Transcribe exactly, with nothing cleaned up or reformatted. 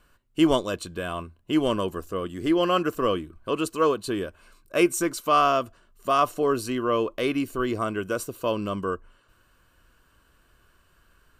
He won't let you down. He won't overthrow you. He won't underthrow you. He'll just throw it to you. eight six five, five four zero, eight three zero zero. That's the phone number.